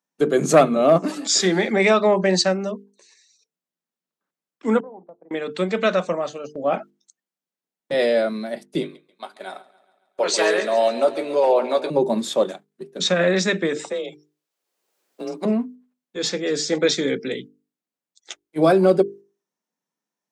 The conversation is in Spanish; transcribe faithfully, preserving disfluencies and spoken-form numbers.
De pensando, ¿no? Sí, me, me he quedado como pensando. Una pregunta primero, ¿tú en qué plataforma sueles jugar? Eh, Steam, más que nada. Porque o sea, eres... no, no, tengo, no tengo consola, ¿viste? O sea, eres de P C. Uh-huh. Yo sé que siempre he sido de Play. Igual no te...